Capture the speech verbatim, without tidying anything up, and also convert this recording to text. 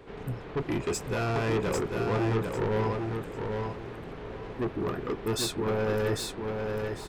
If you just died, that would have been wonderful. wonderful. I think we want to go this way, this way.